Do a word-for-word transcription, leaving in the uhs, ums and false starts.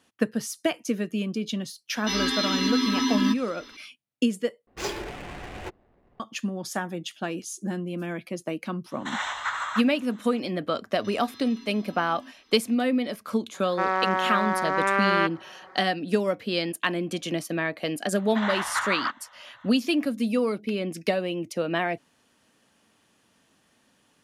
the perspective of the indigenous travellers that I'm looking at on Europe is that much more savage place than the Americas they come from. You make the point in the book that we often think about this moment of cultural encounter between um, Europeans and Indigenous Americans as a one-way street. We think of the Europeans going to America